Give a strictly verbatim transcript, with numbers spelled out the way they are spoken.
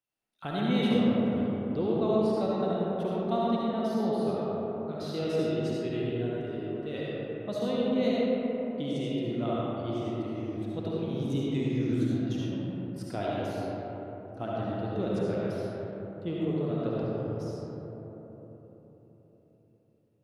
アニメーションだったり、動画を使ったね、直感的な操作がしやすいディスプレイになっているので、まあ、そういう意味で、easy to learn, easy to use、まあ、特に easy to use なんでしょうね。使いやすい。患者にとっては使いやすい。ということなんだと思います。